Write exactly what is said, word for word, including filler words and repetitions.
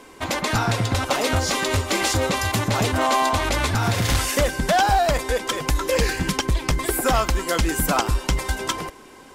haina shirikisho, haina safi kabisa.